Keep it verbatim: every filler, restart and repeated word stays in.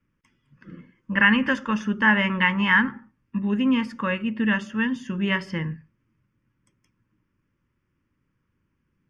Granitozko zutabeen gainean budinezko egitura zuen zubia zen.